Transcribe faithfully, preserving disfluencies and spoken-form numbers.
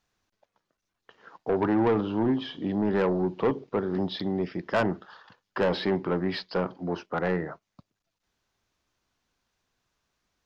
Obriu els ulls i mireu-ho tot per insignificant que a simple vista vos parega.